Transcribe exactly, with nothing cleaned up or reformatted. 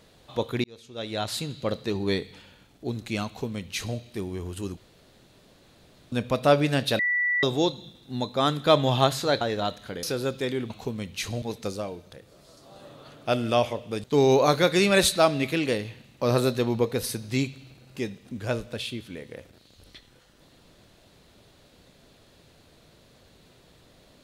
पकड़ी और सूरह यासीन पढ़ते हुए उनकी आंखों में झोंकते हुए हुजूर ने पता भी ना चला। वो मकान का मुहासरा रात खड़े, हज़रत अली आंखों में झोंक और तज़ा उठे। अल्लाह अकबर। तो आका करीम अलैहिस्सलाम निकल गए और हज़रत अबू बकर सिद्दीक के घर तशरीफ ले गए।